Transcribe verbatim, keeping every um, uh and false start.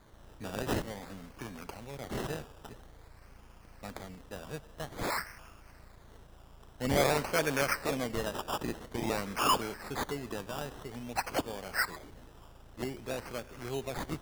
Jag vet vad en kvinna kan vara söt. Man kan dö öppen. Och när jag själv läste en av deras skrifter igen så förstod jag varför hon måste vara så. Jo, därför att Jehovas